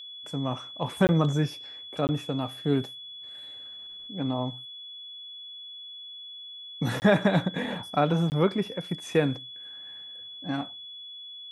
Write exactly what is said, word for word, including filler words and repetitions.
mache, auch wenn man sich gerade nicht danach fühlt. Genau. Aber das ist wirklich effizient. Ja.